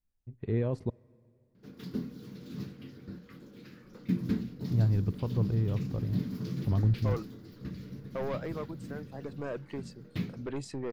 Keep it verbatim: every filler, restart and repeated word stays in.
ايه اصلا؟ يعني بتفضل ايه اكتر يعني كمعجون سنان؟ هقول هو اي معجون سنان في حاجه اسمها ابريسيف ابريسيف